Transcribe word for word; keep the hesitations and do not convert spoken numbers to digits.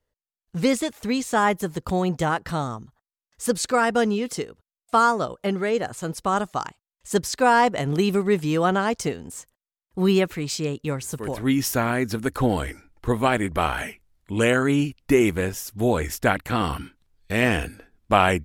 Visit three sides of the coin dot com. Subscribe on YouTube. Follow and rate us on Spotify. Subscribe and leave a review on iTunes. We appreciate your support. For Three Sides of the Coin, provided by Larry Davis Voice dot com and by